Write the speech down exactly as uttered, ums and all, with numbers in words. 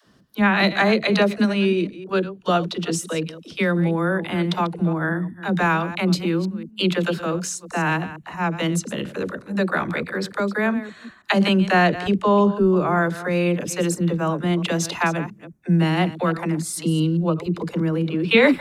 Yeah, I, I definitely would love to just like hear more and talk more about and to each of the folks that have been submitted for the, the Groundbreakers program. I think that people who are afraid of citizen development just haven't met or kind of seen what people can really do here.